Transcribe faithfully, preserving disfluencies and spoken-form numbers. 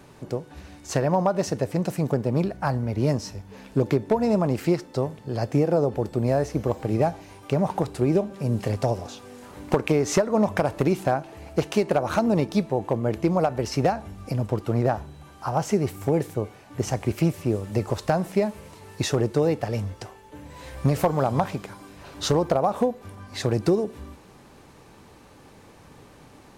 seremos más de setecientos cincuenta mil almerienses, lo que pone de manifiesto la tierra de oportunidades y prosperidad que hemos construido entre todos. Porque si algo nos caracteriza es que trabajando en equipo convertimos la adversidad en oportunidad, a base de esfuerzo, de sacrificio, de constancia y sobre todo de talento. No hay fórmulas mágicas, solo trabajo y sobre todo